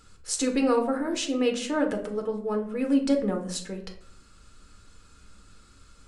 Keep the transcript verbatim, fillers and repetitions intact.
Stooping over her, she made sure that the little one really did know the street.